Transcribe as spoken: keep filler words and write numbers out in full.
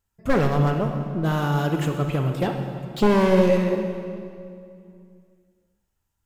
πρόλαβα μάλλον να ρίξω κάποια ματιά και